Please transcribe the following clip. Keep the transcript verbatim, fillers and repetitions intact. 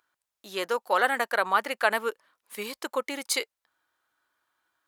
ஏதோ கொலை நடக்கிற மாதிரி கனவு, வேத்து கொட்டிருச்சு.